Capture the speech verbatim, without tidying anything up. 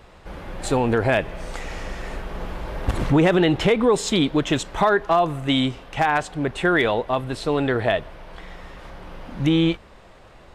cylinder head. We have an integral seat, which is part of the cast material of the cylinder head. The